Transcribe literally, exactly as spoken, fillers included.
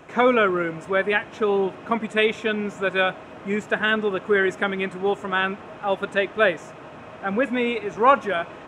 colo rooms where the actual computations that are used to handle the queries coming into Wolfram Alpha take place. And with me is Roger,